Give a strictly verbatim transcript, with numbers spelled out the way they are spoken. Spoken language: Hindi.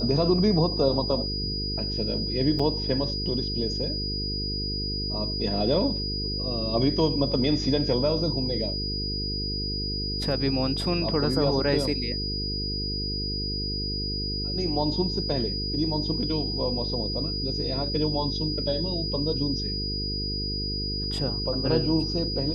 देहरादून भी बहुत मतलब अच्छा था, ये भी बहुत फेमस टूरिस्ट प्लेस है। आप यहाँ आ जाओ। अभी तो मतलब मेन सीजन चल रहा है उसे घूमने का। अच्छा, अभी मानसून आप थोड़ा कभी सा भी आ हो रहा है सकते हो। इसीलिए। नहीं, मानसून से पहले प्री मानसून का जो अ, मौसम होता है ना, जैसे यहाँ के जो मानसून का टाइम है वो पंद्रह जून से। अच्छा, पंद्रह पंद्रह जून जून से। से पहले